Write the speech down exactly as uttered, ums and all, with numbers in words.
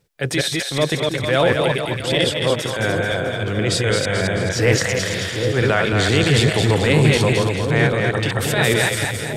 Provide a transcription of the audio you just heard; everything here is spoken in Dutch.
Het is, het is wat ik wel is wat uh, de minister uh, zegt. Ik ben daar in zekere zin toch wel mee eens. Want artikel vijf